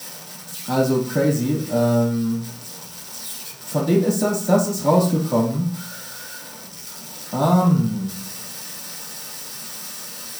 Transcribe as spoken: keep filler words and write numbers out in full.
Also crazy. Ähm, von denen ist das, das ist rausgekommen am